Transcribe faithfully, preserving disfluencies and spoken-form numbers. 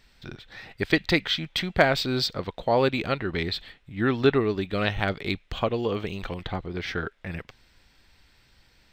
If it takes you two passes of a quality underbase, you're literally going to have a puddle of ink on top of the shirt, and it